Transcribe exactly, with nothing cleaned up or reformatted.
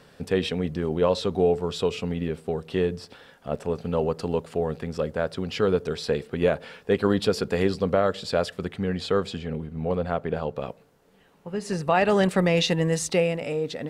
We do. We also go over social media for kids uh, to let them know what to look for and things like that to ensure that they're safe. But yeah, they can reach us at the Hazleton Barracks. Just ask for the Community Services Unit. We'd be more than happy to help out. Well, this is vital information in this day and age. And